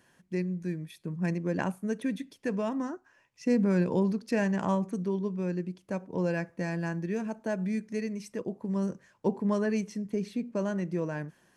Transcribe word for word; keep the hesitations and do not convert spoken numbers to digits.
derini duymuştum. Hani böyle aslında çocuk kitabı ama şey böyle oldukça hani altı dolu böyle bir kitap olarak değerlendiriyor. Hatta büyüklerin işte okuma okumaları için teşvik falan ediyorlar.